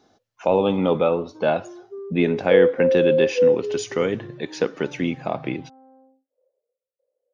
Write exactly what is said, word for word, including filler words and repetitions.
Following Nobel's death, the entire printed edition was destroyed, except for three copies.